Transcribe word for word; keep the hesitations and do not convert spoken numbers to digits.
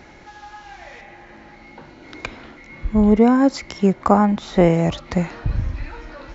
бурятские концерты